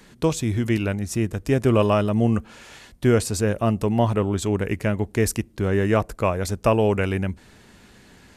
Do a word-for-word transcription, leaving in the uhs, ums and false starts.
tosi hyvilläni siitä. Tietyllä lailla mun työssä se antoi mahdollisuuden ikään kuin keskittyä ja jatkaa, ja se taloudellinen